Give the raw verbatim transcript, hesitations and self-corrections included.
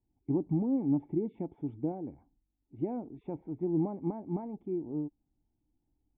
И вот мы на встрече обсуждали. Я сейчас сделаю мал- мал- маленький...